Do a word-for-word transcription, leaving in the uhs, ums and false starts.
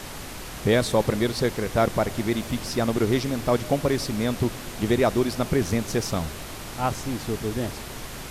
Peço ao primeiro secretário para que verifique se há número regimental de comparecimento de vereadores na presente sessão. Assim, senhor presidente.